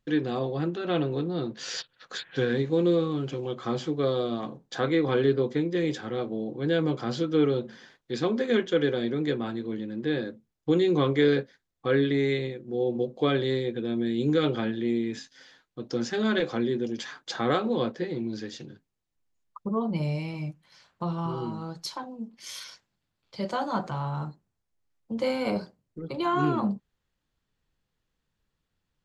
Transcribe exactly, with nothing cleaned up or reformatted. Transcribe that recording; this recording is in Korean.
들이 나오고 한다라는 거는 글쎄 이거는 정말 가수가 자기 관리도 굉장히 잘하고 왜냐하면 가수들은 이 성대결절이나 이런 게 많이 걸리는데 본인 관계 관리, 뭐 목 관리, 그다음에 인간 관리, 어떤 생활의 관리들을 참 잘한 것 같아 이문세 씨는. 그러네. 음, 아, 참 대단하다. 근데 음, 그냥